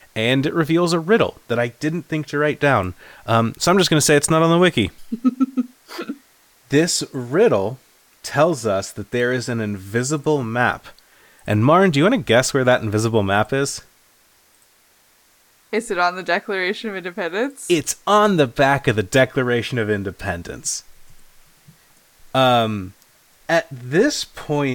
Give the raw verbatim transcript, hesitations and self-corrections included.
and it reveals a riddle that I didn't think to write down. Um, so I'm just going to say it's not on the wiki. This riddle tells us that there is an invisible map. And Marn, do you want to guess where that invisible map is? Is it on the Declaration of Independence? It's on the back of the Declaration of Independence. Um, at this point